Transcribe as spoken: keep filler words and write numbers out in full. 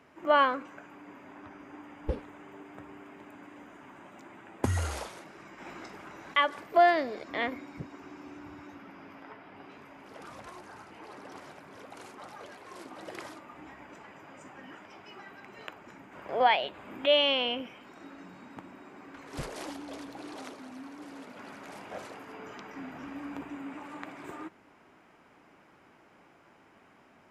वाह,แอปเปิ้ลอ่ะไหวเด้